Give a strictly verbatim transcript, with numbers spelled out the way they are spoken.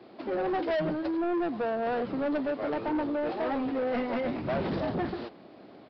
Luluboy, luluboy. Si Luluboy pala pa magluto.